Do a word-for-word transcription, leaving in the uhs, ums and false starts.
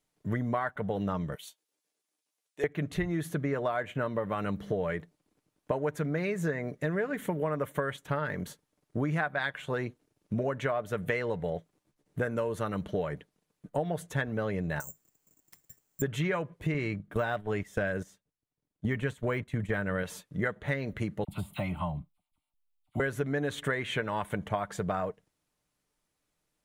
remarkable numbers. There continues to be a large number of unemployed. But what's amazing, and really for one of the first times, we have actually more jobs available than those unemployed. Almost ten million now. The G O P gladly says, you're just way too generous. You're paying people to stay home. Whereas the administration often talks about